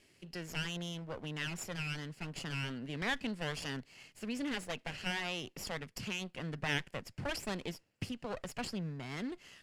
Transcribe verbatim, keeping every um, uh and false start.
designing what we now sit on and function on, the American version. So the reason it has like the high sort of tank in the back that's porcelain is people, especially men,